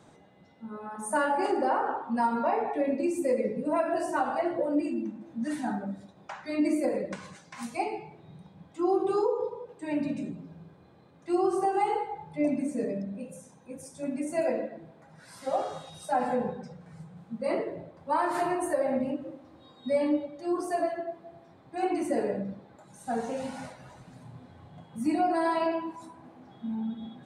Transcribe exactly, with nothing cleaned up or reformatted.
Uh, circle the number twenty-seven. You have to circle only this number twenty-seven. Okay. two to twenty-two. two, seven, twenty-seven. It's it's twenty-seven. So circle it. Then one, seven, seventeen. Then two, seven, twenty-seven. Circle it. zero, nine.